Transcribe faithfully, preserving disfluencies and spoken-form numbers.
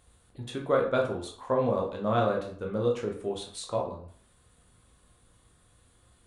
In two great battles, Cromwell annihilated the military force of Scotland.